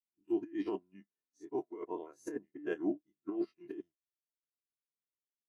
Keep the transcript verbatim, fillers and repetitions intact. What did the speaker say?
autour des légendes nues. C'est pourquoi pendant la scène du pédalo, il plonge tout à nu.